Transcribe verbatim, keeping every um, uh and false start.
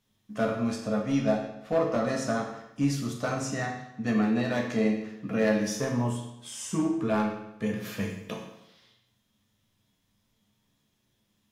dar nuestra vida fortaleza y sustancia de manera que realicemos su plan perfecto.